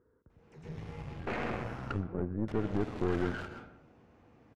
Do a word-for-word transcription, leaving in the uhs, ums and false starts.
Композитор Бетховен.